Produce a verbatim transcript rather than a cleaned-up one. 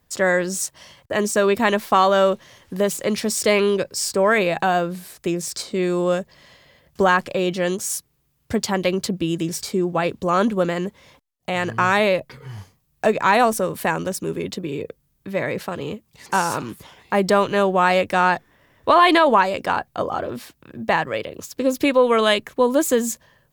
sisters. And so we kind of follow this interesting story of these two Black agents pretending to be these two white blonde women. And mm. I I also found this movie to be very funny. Um, so funny. I don't know why it got... Well, I know why it got a lot of bad ratings. Because people were like, well, this is